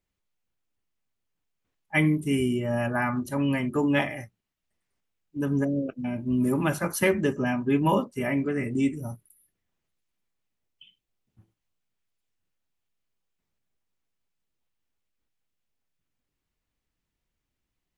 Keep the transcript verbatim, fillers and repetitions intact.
Anh thì à, làm trong ngành công nghệ, đâm ra là nếu mà sắp xếp được làm remote thì anh có thể đi được.